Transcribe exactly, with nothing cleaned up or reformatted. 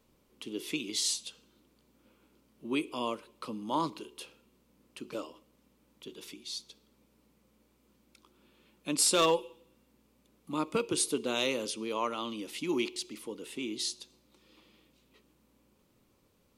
to the feast, we are commanded to go to the feast. And so my purpose today, as we are only a few weeks before the feast,